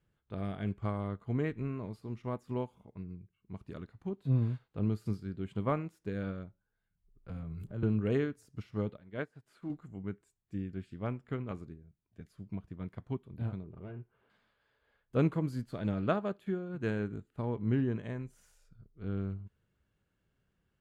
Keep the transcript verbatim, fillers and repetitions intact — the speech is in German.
da ein paar Kometen aus so einem schwarzen Loch und macht die alle kaputt. Mhm. Dann müssen sie durch eine Wand. Der ähm, Alan Rails beschwört einen Geisterzug, womit die durch die Wand können. Also die, der Zug macht die Wand kaputt und die ja. können dann da rein. Dann kommen sie zu einer Lavatür, der, der Million Ants äh,